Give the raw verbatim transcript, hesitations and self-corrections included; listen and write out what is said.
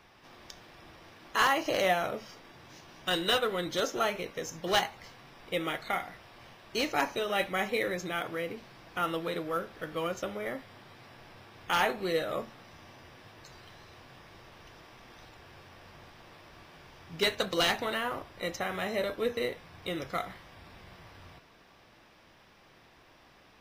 I have another one just like it that's black in my car. If I feel like my hair is not ready on the way to work or going somewhere, I will get the black one out and tie my head up with it in the car.